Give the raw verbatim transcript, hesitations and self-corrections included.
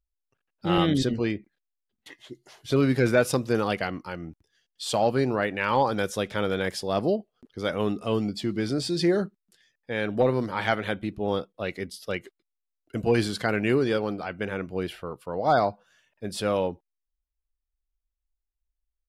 Um, mm. Simply, simply because that's something that, like I'm I'm solving right now, and that's like kind of the next level because I own own the two businesses here, and one of them I haven't had people like it's like employees is kind of new, and the other one I've been had employees for for a while, and so